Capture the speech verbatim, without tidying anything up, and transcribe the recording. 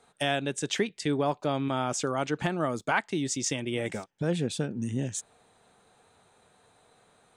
And it's a treat to welcome uh, Sir Roger Penrose back to U C San Diego. Pleasure, certainly, yes.